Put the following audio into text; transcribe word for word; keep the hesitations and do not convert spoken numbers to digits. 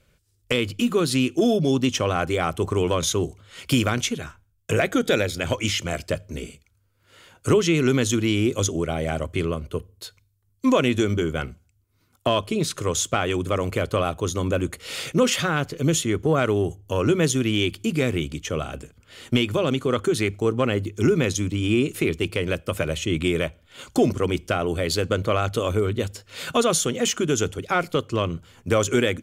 Egy igazi, ómódi családi átokról van szó. Kíváncsi rá? Lekötelezne, ha ismertetné. Roger Le Mesurier az órájára pillantott. Van időm bőven. A King's Cross pályaudvaron kell találkoznom velük. Nos hát, Monsieur Poirot, a Le Mesuriék igen régi család. Még valamikor a középkorban egy Le Mesurier féltékeny lett a feleségére. Kompromittáló helyzetben találta a hölgyet. Az asszony esküdözött, hogy ártatlan, de az öreg